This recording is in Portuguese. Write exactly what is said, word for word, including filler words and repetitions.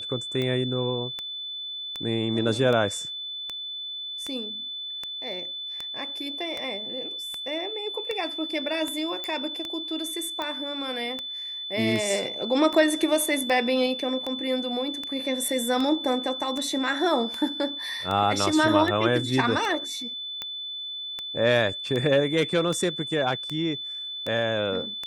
quanto tem aí no, em Minas Uhum. Gerais. Sim. É. Aqui tem. É, eu não s- é meio complicado, porque Brasil acaba que a cultura se esparrama, né? Isso. É, alguma coisa que vocês bebem aí que eu não compreendo muito, porque vocês amam tanto, é o tal do chimarrão. Ah, É nosso chimarrão é chimarrão é feito de vida. chamate? É, tch- é que eu não sei, porque aqui é, Hum.